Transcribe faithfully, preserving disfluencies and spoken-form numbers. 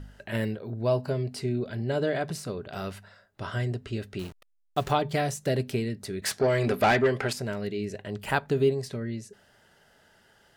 And welcome to another episode of Behind the P F P, a podcast dedicated to exploring the vibrant personalities and captivating stories